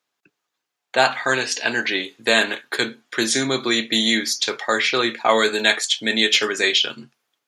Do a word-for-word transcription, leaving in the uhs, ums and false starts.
That harnessed energy, then, could presumably be used to partially power the next miniaturization.